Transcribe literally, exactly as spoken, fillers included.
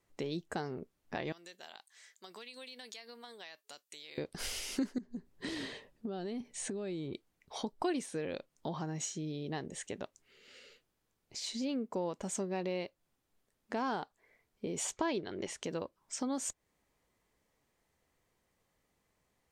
っていかんが読んでたら、まあゴリゴリのギャグ漫画やったっていうまあね、すごいほっこりするお話なんですけど、主人公黄昏が、えー、スパイなんですけど、そのス